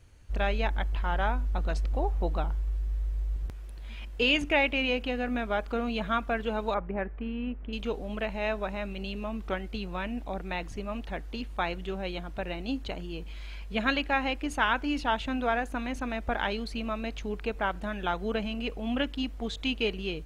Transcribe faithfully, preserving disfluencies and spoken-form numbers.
सत्रह या अठारह अगस्त को होगा। एज क्राइटेरिया की अगर मैं बात करूं, यहाँ पर जो है वो अभ्यर्थी की जो उम्र है वह है मिनिमम इक्कीस और मैक्सिमम पैंतीस जो है यहाँ पर रहनी चाहिए। यहाँ लिखा है कि साथ ही शासन द्वारा समय समय पर आयु सीमा में छूट के प्रावधान लागू रहेंगे। उम्र की पुष्टि के लिए